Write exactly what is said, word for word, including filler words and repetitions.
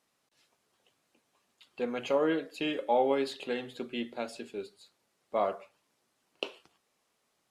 The majority always claims to be pacifists, but